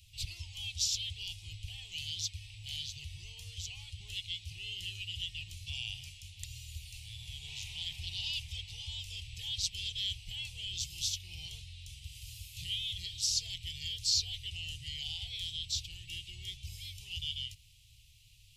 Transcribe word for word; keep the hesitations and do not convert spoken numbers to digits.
Two-run single for Perez as the Brewers are breaking through here in inning number five. And that is rifled off the glove of Desmond, and Perez will score. Kane, his second hit, second R B I, and it's turned into a three-run inning.